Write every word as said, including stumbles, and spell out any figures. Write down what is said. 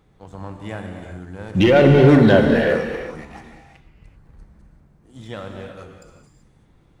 O zaman diğer mühürler... Diğer mühür nerede? Yani...